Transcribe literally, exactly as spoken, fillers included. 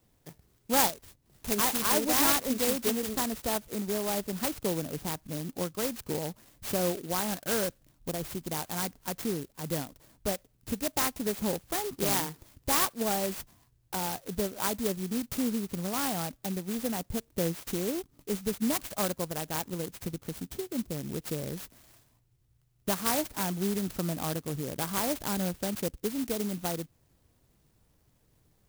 Right. I, I was not engaged in this kind of stuff in real life in high school when it was happening, or grade school, so why on earth would I seek it out? And I, I truly, I don't. But to get back to this whole friend thing, yeah. that was uh, the idea of you need two who you can rely on, and the reason I picked those two is this next article that I got relates to the Chrissy Teigen thing, which is the highest, I'm reading from an article here, the highest honor of friendship isn't getting invited